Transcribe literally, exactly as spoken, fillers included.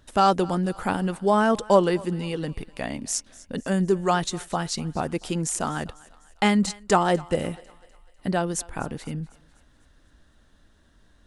Father won the crown of Wild Olive in the Olympic Games and earned the right of fighting by the king's side, and died there, and I was proud of him.